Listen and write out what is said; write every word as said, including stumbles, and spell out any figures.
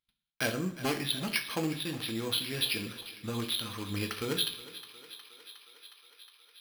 Adam, there is much common sense in your suggestion, though it startled me at first.